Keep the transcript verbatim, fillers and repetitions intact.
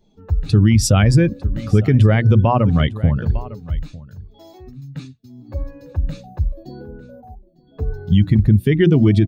To resize it, click and drag the bottom right corner. You can configure the widget